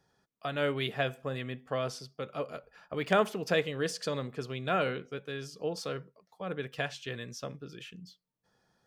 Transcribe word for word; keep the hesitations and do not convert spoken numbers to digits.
I know we have plenty of mid prices, but are, are we comfortable taking risks on them? Because we know that there's also quite a bit of cash gen in some positions.